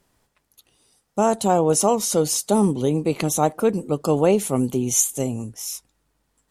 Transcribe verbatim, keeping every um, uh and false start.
But I was also stumbling because I couldn't look away from these things.